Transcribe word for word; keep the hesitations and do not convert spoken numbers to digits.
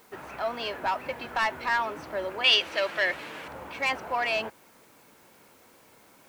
It's only about fifty-five pounds for the weight, so for transporting